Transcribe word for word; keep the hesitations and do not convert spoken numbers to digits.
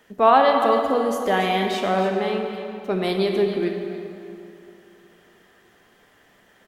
Bard and vocalist Diane Charlemagne for many of the group